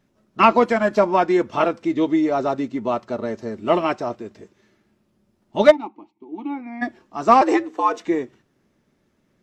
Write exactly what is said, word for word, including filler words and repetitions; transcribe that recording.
नाको चने चबवा दिए। भारत की जो भी आजादी की बात कर रहे थे, लड़ना चाहते थे, हो गए ना पास। तो उन्होंने आजाद हिंद फौज के